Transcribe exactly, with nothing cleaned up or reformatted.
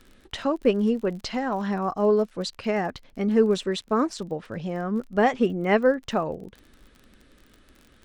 hoping he would tell how Olaf was kept and who was responsible for him, but he never told.